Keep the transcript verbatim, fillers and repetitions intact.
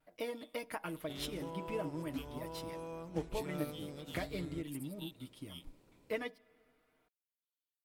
En eka aluf achiel gi piero ang'wen gi achiel opogre ne ka en dier Limuru gi Kiambu. En